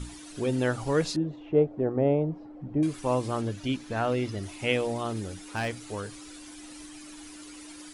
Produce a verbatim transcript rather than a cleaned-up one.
When their horses shake their manes, dew falls on the deep valleys and hail on the high forts.